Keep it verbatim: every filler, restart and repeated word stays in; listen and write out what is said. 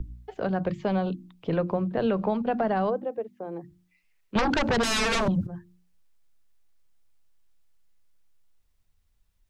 o la persona que lo compra, lo compra para otra persona, nunca para ella misma.